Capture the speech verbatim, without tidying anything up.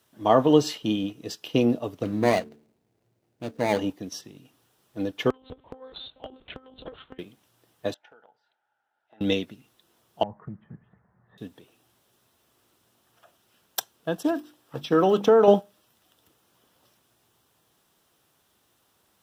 Marvelous he is king of the mud. That's all he can see. And the turtles, of course, all the turtles are free, as turtles, and maybe all creatures should be. That's it. A turtle, a turtle.